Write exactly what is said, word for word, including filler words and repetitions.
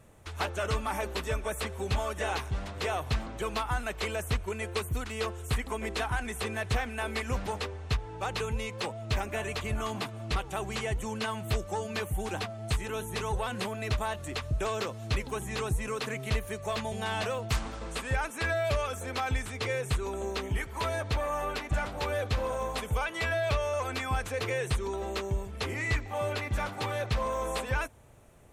Hata Roma haikujengwa siku moja. Yo, ndio maana kila siku niko studio, siko mitaani, sina time na milupo. Bado niko kangari kinoma, matawi ya juu na mfuko umefura. zero zero one hunipati doro, niko zero zero three Kilifi kwa Mungaro. Sianzi leo, simalizi kesho. Nilikuwepo, nitakuwepo. Sifanyi leo, niwache kesho. Ipo, nitakuwepo. Sianzi